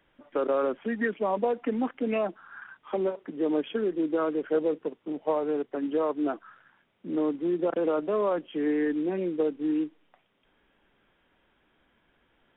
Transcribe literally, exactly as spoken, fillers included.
تر رسید اسلام آباد کې مخکې خلک جمع شوي دي دا د خیبر پختونخوا د پنجاب نه نو دوی دا اراده وه چې نن به دوی